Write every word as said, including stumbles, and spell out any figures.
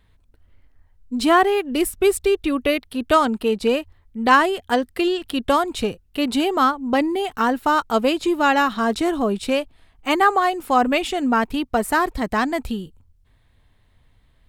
જ્યારે ડિસબ્સ્ટિટ્યૂટેડ કીટોન કે જે ડાઈઅલ્કીલ કીટોન છે કે જેમાં બંને આલ્ફા અવેજીવાળા હાજર હોય છે એનામાઇન ફોર્મેશનમાંથી પસાર થતા નથી.